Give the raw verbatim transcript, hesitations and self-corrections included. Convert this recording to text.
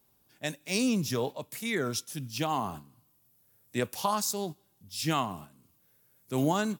an angel appears to John, the Apostle John, the one